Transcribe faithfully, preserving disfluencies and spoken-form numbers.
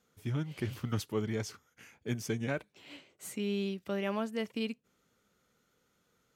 ¿Qué nos podrías enseñar? Sí, podríamos decir